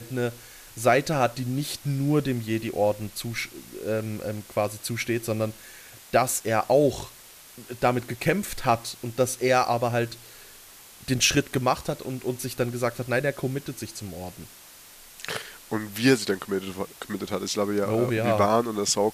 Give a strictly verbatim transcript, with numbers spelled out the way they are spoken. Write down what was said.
eine Seite hat, die nicht nur dem Jedi-Orden zu, ähm, ähm, quasi zusteht, sondern dass er auch damit gekämpft hat und dass er aber halt den Schritt gemacht hat und, und sich dann gesagt hat, nein, er committet sich zum Orden. Und wie er sich dann committed, committed hat, ich glaube ja, oh, ja. Obi-Wan und Ahsoka